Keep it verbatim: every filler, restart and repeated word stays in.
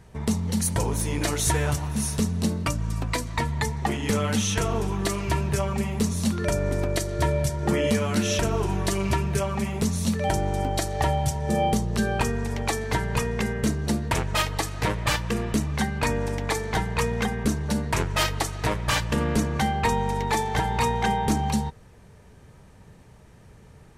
Exposing ourselves, we are showroom dummies. We are showroom dummies.